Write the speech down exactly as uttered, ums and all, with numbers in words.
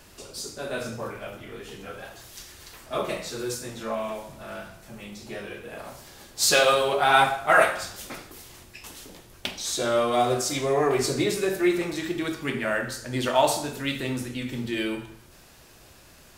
So that, that's important enough that you really should know that. Okay, so those things are all uh, coming together now. So, uh, all right. So uh, let's see, where were we? So these are the three things you can do with Grignards, and these are also the three things that you can do